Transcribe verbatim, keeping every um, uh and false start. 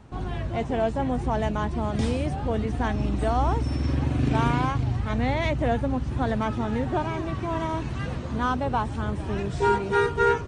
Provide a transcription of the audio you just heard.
اعتراض مسالمت آمیز، پلیس هم اینجاست و همه اعتراض مسالمت آمیز دارن میکنن، نه به وطن فروشی.